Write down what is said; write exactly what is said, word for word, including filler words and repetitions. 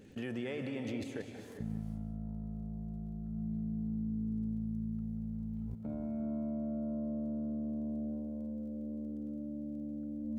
Do the A, D, and G string.